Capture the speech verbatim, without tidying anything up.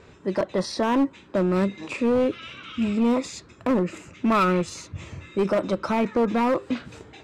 We got the Sun, the Mercury, Venus, Earth, Mars. We got the Kuiper Belt,